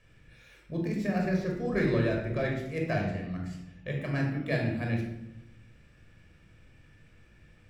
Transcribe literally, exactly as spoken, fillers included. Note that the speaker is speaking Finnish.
Mutta itse asiassa Furillo jätti kaikista etäisemmäksi. Ehkä mä en tykännyt hänestä